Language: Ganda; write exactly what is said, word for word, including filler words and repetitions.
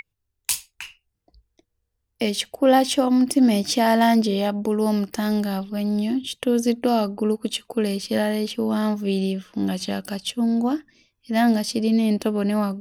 Ekikula ky'omutima ekya langi eya bbulu omutangaavu ennyo kituuziddwa waggulu ku kikula ekirala ekiwanvuyirivu nga kya kacungwa era nga kirina entobo ne waggulu.